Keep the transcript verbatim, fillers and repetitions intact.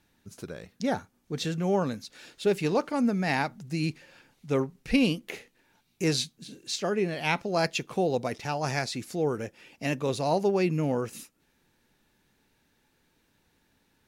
today. Yeah, which is New Orleans. So if you look on the map, the the pink is starting at Apalachicola by Tallahassee, Florida, and it goes all the way north